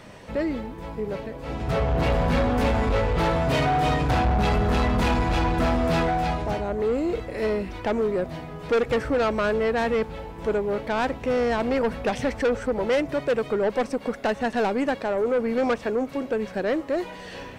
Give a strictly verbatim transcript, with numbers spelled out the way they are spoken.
Stay in la paix. Para mí eh, está muy bien, porque es una manera de provocar que amigos que has hecho en su momento, pero que luego por circunstancias de la vida cada uno vivimos en un punto diferente,